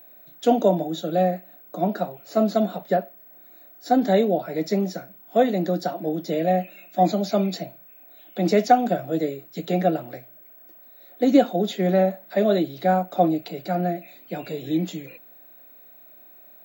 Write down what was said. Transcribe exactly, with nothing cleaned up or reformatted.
中國武術咧講求心心合一，身體和諧嘅精神可以令到習武者咧放鬆心情，並且增強佢哋逆境嘅能力。呢啲好處咧喺我哋而家抗疫期間咧尤其顯著。